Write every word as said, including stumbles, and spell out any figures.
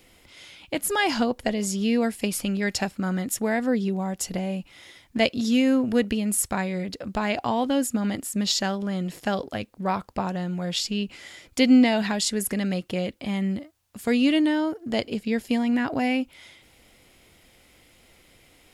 It's my hope that as you are facing your tough moments, wherever you are today, that you would be inspired by all those moments Michelle Lynn felt like rock bottom, where she didn't know how she was going to make it. And for you to know that if you're feeling that way,